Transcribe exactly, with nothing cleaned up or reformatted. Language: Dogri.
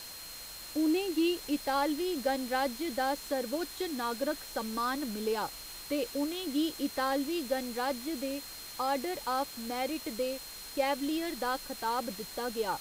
उ'नें गी इतालवी गणराज्य दा सर्वोच्च नागरक सम्मान मिलेआ ते उ'नें गी इतालवी गणराज्य दे order of merit related Cavalier दा खताब दित्ता गेआ।